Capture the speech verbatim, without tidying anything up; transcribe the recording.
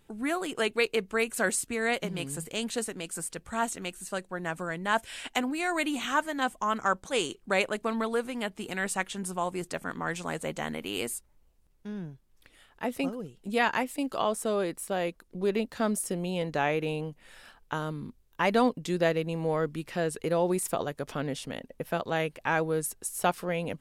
really, like, it breaks our spirit. It mm-hmm. makes us anxious. It makes us depressed. It makes us feel like we're never enough. And we already have enough on our plate, right? Like when we're living at the intersections of all these different marginalized identities. Mm. I think, Chloe. yeah, I think also it's like when it comes to me and dieting, um, I don't do that anymore because it always felt like a punishment. It felt like I was suffering and